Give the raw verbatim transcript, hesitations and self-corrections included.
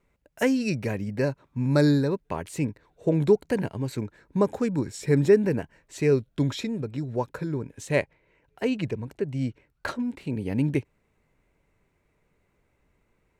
ꯑꯩꯒꯤ ꯒꯥꯔꯤꯗ ꯃꯜꯂꯕ ꯄꯥꯔꯠꯁꯤꯡ ꯍꯣꯡꯗꯣꯛꯇꯅ ꯑꯃꯁꯨꯡ ꯃꯈꯣꯏꯕꯨ ꯁꯦꯝꯖꯟꯗꯅ ꯁꯦꯜ ꯇꯨꯡꯁꯤꯟꯕꯒꯤ ꯋꯥꯈꯜꯂꯣꯟ ꯑꯁꯦ ꯑꯩꯒꯤꯗꯃꯛꯇꯗꯤ ꯈꯝ ꯊꯦꯡꯅ ꯌꯥꯅꯤꯡꯗꯦ ꯫